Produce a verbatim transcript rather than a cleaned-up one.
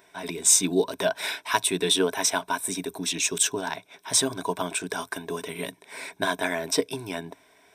来联系我的。他觉得说他想要把自己的故事说出来，他希望能够帮助到更多的人。那当然这一年